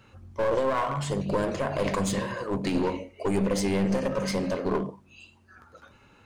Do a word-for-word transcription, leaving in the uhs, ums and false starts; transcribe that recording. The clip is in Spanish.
Por debajo se encuentra el Consejo Ejecutivo, cuyo presidente representa al grupo.